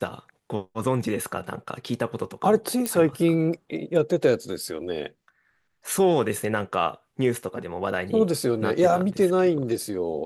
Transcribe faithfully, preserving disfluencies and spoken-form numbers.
ター、ごご存知ですか？なんか聞いたこととあれ、かつい最ありますか？近やってたやつですよね。そうですね。なんかニュースとかでも話題にそうですよね。いや、なってたん見てですけど。ないんですよ。